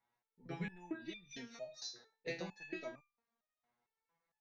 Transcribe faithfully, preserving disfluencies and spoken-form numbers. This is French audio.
Bruno Lim Villefranche est enterré dans